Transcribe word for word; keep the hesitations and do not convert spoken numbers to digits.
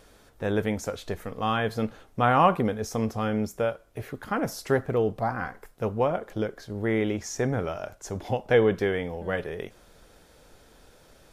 They're living such different lives. And my argument is sometimes that if you kind of strip it all back, the work looks really similar to what they were doing already.